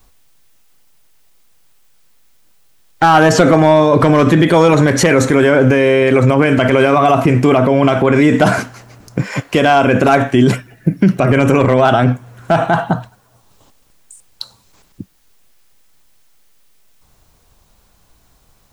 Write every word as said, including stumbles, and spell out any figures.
Ah, de eso como, como lo típico de los mecheros que lo lle- de los noventa que lo llevaban a la cintura con una cuerdita que era retráctil para que no te lo robaran.